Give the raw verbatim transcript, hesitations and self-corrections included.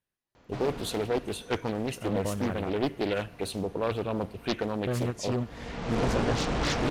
ja toetus selles väites ökonomistile Stephen Levitile, kes on populaarse raamatu Freakonomics